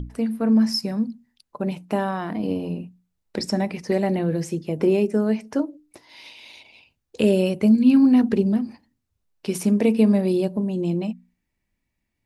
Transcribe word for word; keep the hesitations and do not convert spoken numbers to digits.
esta información con esta eh, persona que estudia la neuropsiquiatría y todo esto. Eh, tenía una prima que siempre que me veía con mi nene,